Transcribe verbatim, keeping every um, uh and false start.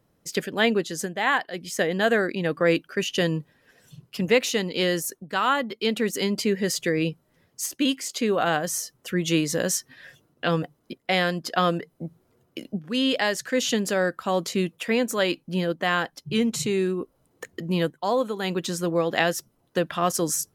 different languages. And that, like you said, another, you know, great Christian conviction is God enters into history, speaks to us through Jesus, um, and um, we as Christians are called to translate, you know, that into, you know, all of the languages of the world as the apostles